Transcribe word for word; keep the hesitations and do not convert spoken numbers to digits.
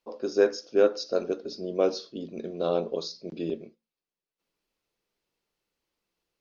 fortgesetzt wird, dann wird es niemals Frieden im Nahen Osten geben.